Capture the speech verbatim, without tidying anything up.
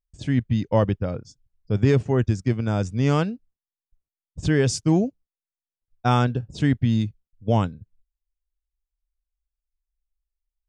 three p orbitals. So therefore it is given as neon three s two and three p one.